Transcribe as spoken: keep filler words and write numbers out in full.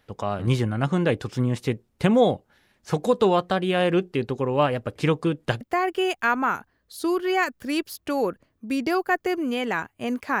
とかにじゅうななふん台突入しててもそこと渡り合えるっていうところはやっぱ記録だけ。ᱱᱮᱛᱟᱨ ᱜᱮ ᱟᱢᱟᱜ ᱥᱩᱨ ᱨᱮᱭᱟᱜ ᱛᱷᱨᱤᱯᱴ ᱥᱴᱳᱨ ᱵᱤᱰᱟᱹᱣ ᱠᱟᱛᱮᱢ ᱧᱮᱞᱟ ᱮᱱᱠᱷᱟᱱ